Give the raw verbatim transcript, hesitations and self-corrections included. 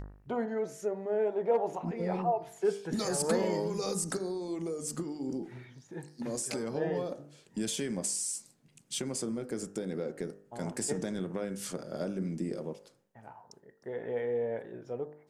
Do you سم الإجابة صحيحة بست ليتس جو ثواني. ليتس جو ليتس جو ست اصلي هو ثواني يا شيمس. شيمس المركز التاني بقى كده، كان اه كسب كده. دانيال براين في اقل من دقيقة برضه. يا لهوي. إيه، زالوك